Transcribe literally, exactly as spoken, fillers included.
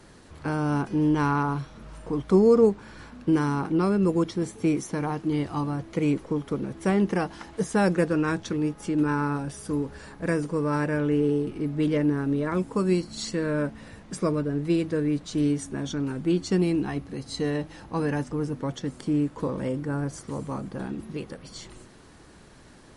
na kulturu, na nove mogućnosti saradnje ova tri kulturna centra. Sa gradonačelnicima su razgovarali Biljana Mijalković, Slobodan Vidović i Snežana Bićanin. Najpre će ovaj razgovor započeti kolega Slobodan Vidović.